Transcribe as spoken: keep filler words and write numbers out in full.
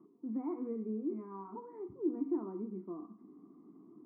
That really? Yeah. Oh, I think you mentioned about this before.